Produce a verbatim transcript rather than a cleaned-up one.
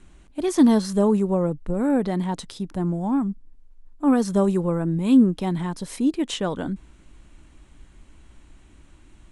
It isn't as though you were a bird and had to keep them warm, or as though you were a mink and had to feed your children.